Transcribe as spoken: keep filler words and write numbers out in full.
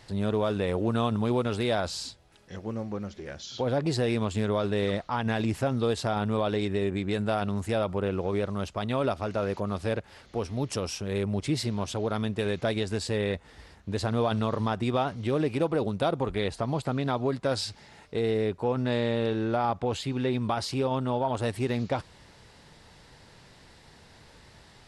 Señor Ugalde, Egunon, muy buenos días. Egunon, buenos días. Pues aquí seguimos, señor Ugalde, analizando esa nueva ley de vivienda anunciada por el gobierno español, a falta de conocer pues muchos, eh, muchísimos seguramente detalles de ese de esa nueva normativa. Yo le quiero preguntar, porque estamos también a vueltas eh, con eh, la posible invasión, o vamos a decir, encaje